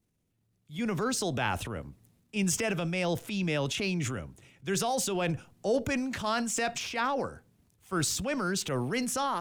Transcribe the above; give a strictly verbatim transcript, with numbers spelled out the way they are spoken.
universal bathroom instead of a male-female change room. There's also an open concept shower for swimmers to rinse off